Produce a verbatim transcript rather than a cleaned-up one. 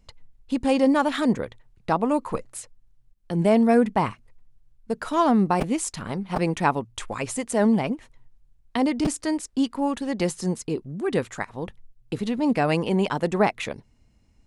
He played another hundred, double or quits, and then rode back, the column by this time having travelled twice its own length, and a distance equal to the distance it would have travelled if it had been going in the other direction.